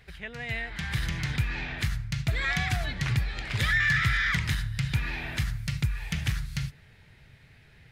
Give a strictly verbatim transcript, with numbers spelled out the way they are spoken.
खेल रहे हैं।